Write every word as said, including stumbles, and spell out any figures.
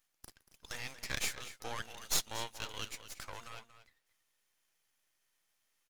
Lankesh was born in the small village of Konark.